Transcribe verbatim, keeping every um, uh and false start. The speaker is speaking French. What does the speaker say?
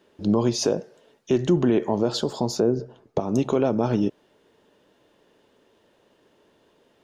Moricet est doublé en version française par Nicolas Marié.